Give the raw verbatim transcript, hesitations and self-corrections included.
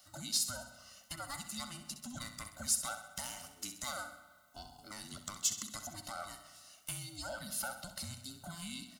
questo e magari ti lamenti pure per questa perdita, o meglio percepita come tale, e ignori il fatto che in quei